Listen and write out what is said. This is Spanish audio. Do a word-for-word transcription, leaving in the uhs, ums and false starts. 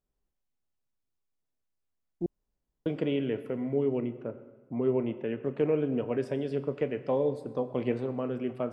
Fue increíble, fue muy bonita, muy bonita. Yo creo que uno de los mejores años, yo creo que de todos, de todo cualquier ser humano es la infancia.